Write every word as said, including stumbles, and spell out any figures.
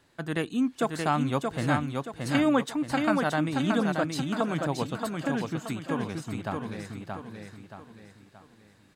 들의 인적사항 옆에는 채용을 청탁한 사람의 이름과 이름을 적어서 투표를 줄 수 있도록 했습니다.